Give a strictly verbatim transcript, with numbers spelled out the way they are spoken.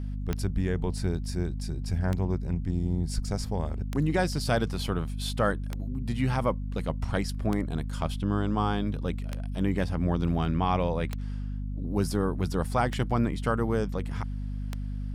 but to be able to, to, to, to handle it and be successful at it. When you guys decided to sort of start, did you have a like a price point and a customer in mind? Like, I know you guys have more than one model. Like, was there was there a flagship one that you started with? Like, how-